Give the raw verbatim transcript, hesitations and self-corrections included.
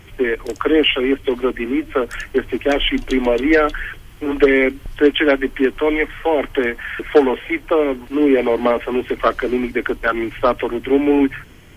este o creșă, este o grădiniță, este chiar și primăria, unde trecerea de pietoni e foarte folosită. Nu e normal să nu se facă nimic decât de administratorul drumului.